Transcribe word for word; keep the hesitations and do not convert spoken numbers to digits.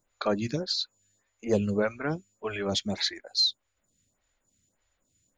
còllides, i al novembre, olives marcides.